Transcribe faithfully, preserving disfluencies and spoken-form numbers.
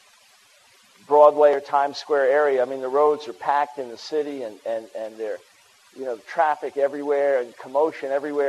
Broadway or Times Square area, I mean, the roads are packed in the city, and, and, and they're, you know, traffic everywhere and commotion everywhere.